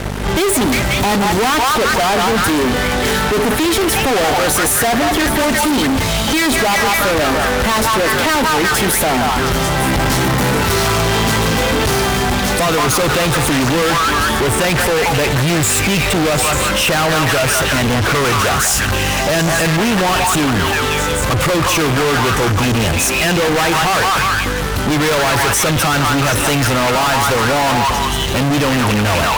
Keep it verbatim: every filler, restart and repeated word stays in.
busy and watch what God will do. With Ephesians four, verses seven through fourteen, here's Robert Furrow, pastor of Calvary, Tucson. Father, we're so thankful for your word. We're thankful that you speak to us, challenge us, and encourage us. And, and we want to approach your word with obedience and a right heart. We realize that sometimes we have things in our lives that are wrong, and we don't even know it.